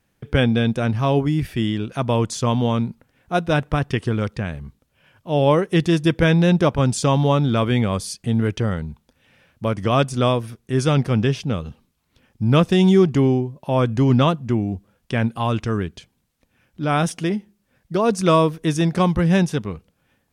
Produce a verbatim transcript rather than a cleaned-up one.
dependent on how we feel about someone at that particular time, or it is dependent upon someone loving us in return. But God's love is unconditional. Nothing you do or do not do can alter it. Lastly, God's love is incomprehensible.